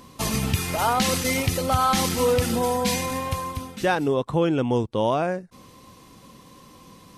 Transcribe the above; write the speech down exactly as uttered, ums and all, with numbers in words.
Cha nua khôi là mù tối